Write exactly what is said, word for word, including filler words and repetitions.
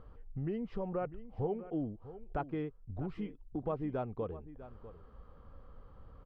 Ming সম্রাট হোং উ তাকে Gushi উপাধি দান করেন।